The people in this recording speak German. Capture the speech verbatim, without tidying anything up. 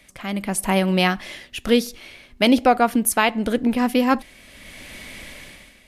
keine Kasteiung mehr. Sprich, wenn ich Bock auf einen zweiten, dritten Kaffee habe,